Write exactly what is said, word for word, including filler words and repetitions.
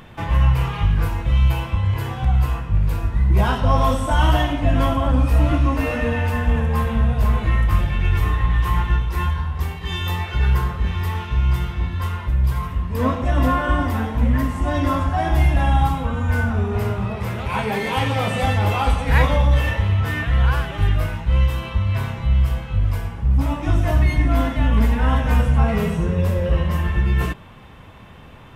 Ya todos saben que no más por tu querer. Yo te amo en mis sueños de mirar. Ay, ay, ay, no sean abásticos. Como Dios te vino y no me hagas parecer.